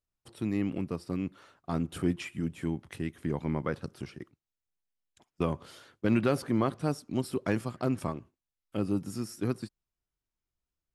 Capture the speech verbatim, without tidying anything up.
aufzunehmen und das dann an Twitch, YouTube, Kick, wie auch immer weiterzuschicken. So, wenn du das gemacht hast, musst du einfach anfangen. Also das ist, hört sich